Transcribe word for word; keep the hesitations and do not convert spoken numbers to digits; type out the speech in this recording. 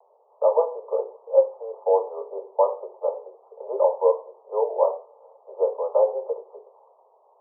Number sequence S three four zero eight one six nine six and date of birth is zero one December nineteen thirty-six.